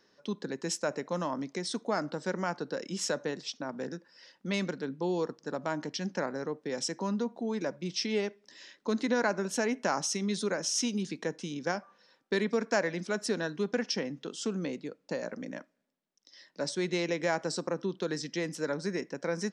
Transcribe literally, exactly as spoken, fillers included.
tutte le testate economiche su quanto affermato da Isabel Schnabel, membro del board della Banca Centrale Europea, secondo cui la B C E continuerà ad alzare i tassi in misura significativa per riportare l'inflazione al due per cento sul medio termine. La sua idea è legata soprattutto alle esigenze della cosiddetta transizione